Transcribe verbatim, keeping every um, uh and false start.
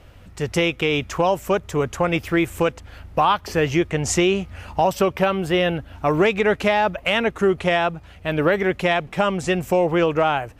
to take a twelve foot to a twenty-three foot box, as you can see. Also comes in a regular cab and a crew cab, and the regular cab comes in four-wheel drive.